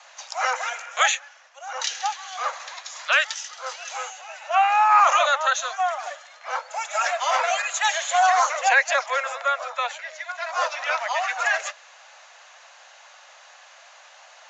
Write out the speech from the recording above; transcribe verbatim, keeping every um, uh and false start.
Push. Right. Burada taşı. Çek çek boynuzundan tut taşı.